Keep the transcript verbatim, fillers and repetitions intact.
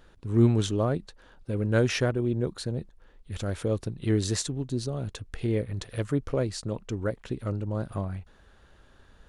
The room was light, there were no shadowy nooks in it, yet I felt an irresistible desire to peer into every place not directly under my eye.